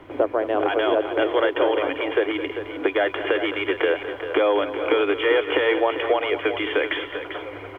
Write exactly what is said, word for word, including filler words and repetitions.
stuff right now. I know, that's what I told him, and he said he, the guy said he needed to go and go to the J F K one twenty at fifty-six.